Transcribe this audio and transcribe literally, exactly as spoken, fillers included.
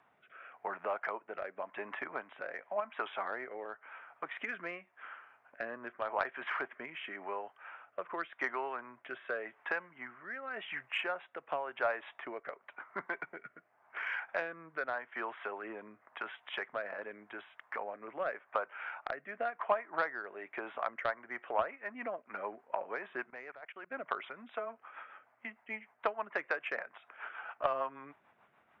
or the coat that I bumped into and say, oh, I'm so sorry, or oh, excuse me. And if my wife is with me, she will, of course, giggle and just say, Tim, you realize you just apologized to a coat. And then I feel silly and just shake my head and just go on with life. But I do that quite regularly because I'm trying to be polite, and you don't know always. It may have actually been a person, so you, you don't want to take that chance. Um,